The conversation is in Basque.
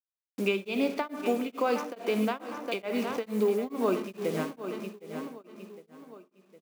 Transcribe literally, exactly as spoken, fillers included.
Gehienetan publikoa izaten da erabiltzen dugun goitizena.